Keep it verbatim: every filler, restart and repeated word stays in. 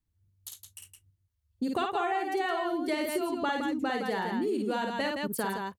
Ìkọ́kọrẹ́ jẹ́ oúnjẹ tí ó gbajúgbajà ní ìlú Abẹ́òkúta.